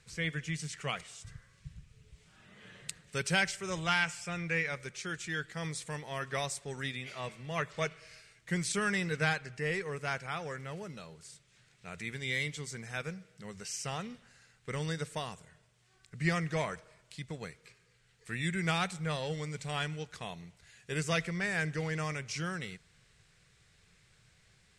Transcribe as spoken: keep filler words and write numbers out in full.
Savior Jesus Christ. The text for the last Sunday of the church year comes from our gospel reading of Mark. But concerning that day or that hour, no one knows, not even the angels in heaven, nor the Son, but only the Father. Be on guard, keep awake, for you do not know when the time will come. It is like a man going on a journey